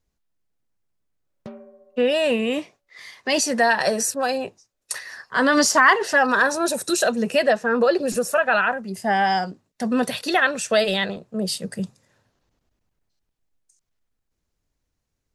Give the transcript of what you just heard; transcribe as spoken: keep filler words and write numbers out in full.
اوكي. ماشي، ده اسمه ايه؟ انا مش عارفه، ما انا ما شفتوش قبل كده، فانا بقولك مش بتفرج على عربي. ف طب ما تحكي لي عنه شويه يعني. ماشي، اوكي.